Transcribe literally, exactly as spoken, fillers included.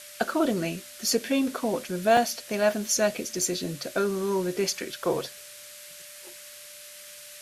Accordingly, the Supreme Court reversed the Eleventh Circuit's decision to overrule the District Court.